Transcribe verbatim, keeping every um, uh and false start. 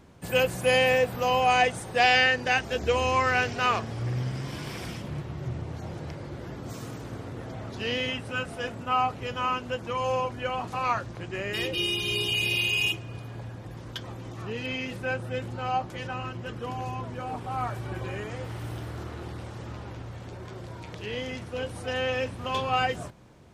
Jesus says, lo, I stand at the door and knock. Jesus is knocking on the door of your heart today. Jesus is knocking on the door of your heart today. Jesus says, lo, I stand.